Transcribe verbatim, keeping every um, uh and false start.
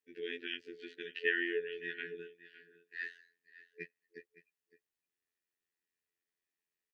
And Dwayne Johnson's just gonna carry you around the island.